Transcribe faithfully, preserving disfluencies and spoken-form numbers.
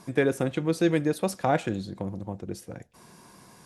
interessante é você vender suas caixas de Counter-Strike.